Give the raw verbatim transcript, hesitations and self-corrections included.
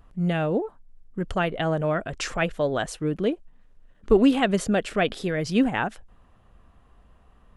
"No," replied Eleanor a trifle less rudely, "but we have as much right here as you have."